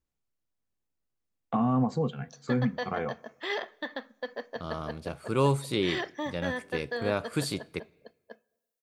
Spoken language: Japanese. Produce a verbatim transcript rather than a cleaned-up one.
ああ、まあそうじゃない。そういうふうに捉えよああ、じゃあ不老不死じゃなくて、これは不死って